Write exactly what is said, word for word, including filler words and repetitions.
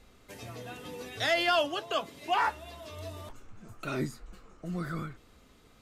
Hey, yo, what the fuck? Guys, oh my god.